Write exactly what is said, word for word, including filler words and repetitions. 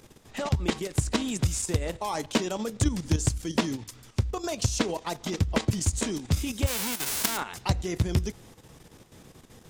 Help me get skeezed, he said. Alright kid, I'ma do this for you, but make sure I get a piece too. He gave me the sign. I gave him the